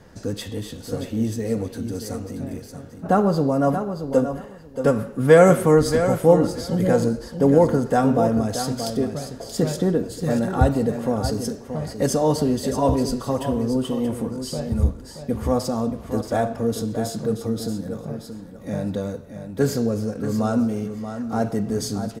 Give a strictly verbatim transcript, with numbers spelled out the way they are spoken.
good tradition, so he's able to do something new. That was one of the, the very first performance, because the work is done by my six students, six students, and I did a cross. It's, it's also, you see, obvious cultural revolution influence. You know, you cross out this bad person, this good person, you know, and uh, this was remind me. I did this.